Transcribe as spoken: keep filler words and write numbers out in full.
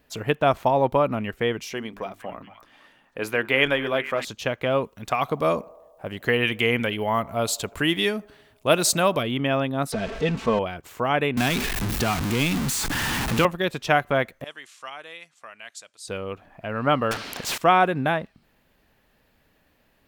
or hit that follow button on your favorite streaming platform. Is there a game that you'd like for us to check out and talk about? Have you created a game that you want us to preview? Let us know by emailing us at info at friday night dot games. And don't forget to check back every Friday for our next episode. And remember, it's Friday night.